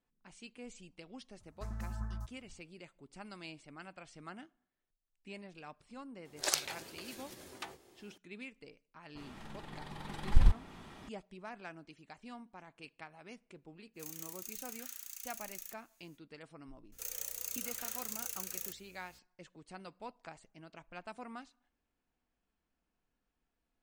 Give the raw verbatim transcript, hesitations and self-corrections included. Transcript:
Así que si te gusta este podcast y quieres seguir escuchándome semana tras semana, tienes la opción de descargarte iVoox, suscribirte al podcast y activar la notificación para que cada vez que publique un nuevo episodio te aparezca en tu teléfono móvil. Y de esta forma, aunque tú sigas escuchando podcasts en otras plataformas,